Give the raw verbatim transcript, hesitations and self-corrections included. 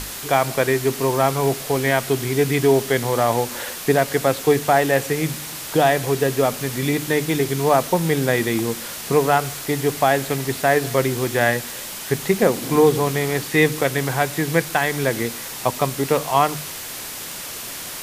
काम करे, जो प्रोग्राम है वो खोलें आप तो धीरे धीरे ओपन हो रहा हो, फिर आपके पास कोई फाइल ऐसे ही गायब हो जाए जो आपने डिलीट नहीं की लेकिन वो आपको मिल नहीं रही हो, प्रोग्राम्स के जो फाइल्स उनकी साइज़ बड़ी हो जाए, फिर ठीक है क्लोज़ होने में, सेव करने में, हर चीज़ में टाइम लगे और कंप्यूटर ऑन